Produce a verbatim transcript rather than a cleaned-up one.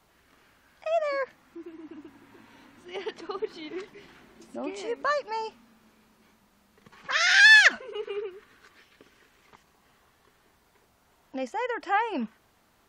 Hey there. See, I told you. Don't you bite me. Ah! They say they're tame.